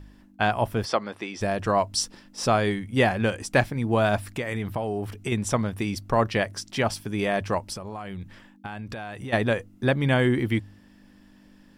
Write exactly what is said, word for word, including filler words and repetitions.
uh, off of some of these airdrops. So yeah, look, it's definitely worth getting involved in some of these projects just for the airdrops alone. And uh, yeah, look, let me know if you